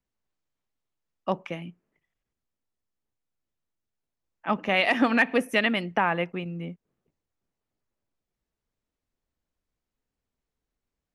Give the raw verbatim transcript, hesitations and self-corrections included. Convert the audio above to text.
Ok, ok, è una questione mentale, quindi.